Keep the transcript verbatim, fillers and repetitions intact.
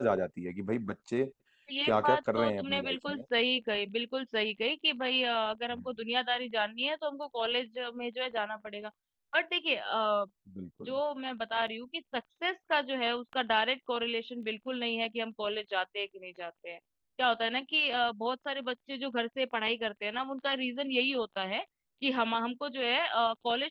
आ जाती है कि भाई बच्चे ये क्या क्या बात कर तो रहे हैं तुमने अपनी लाइफ बिल्कुल में। सही कही, बिल्कुल सही कही कि भाई अ, अगर हमको दुनियादारी जाननी है तो हमको कॉलेज में जो है जाना पड़ेगा। बट देखिए अ, बिल्कुल। जो मैं बता रही हूँ कि सक्सेस का जो है उसका डायरेक्ट कोरिलेशन बिल्कुल नहीं है कि हम कॉलेज जाते हैं कि नहीं जाते हैं। क्या होता है ना कि अ, बहुत सारे बच्चे जो घर से पढ़ाई करते हैं ना, उनका रीजन यही होता है कि हम हमको जो है कॉलेज